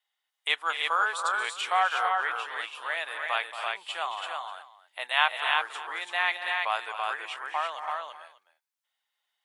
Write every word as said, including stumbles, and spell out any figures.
It refers to a charter originally granted by King John and afterwards reenacted by the British Parliament.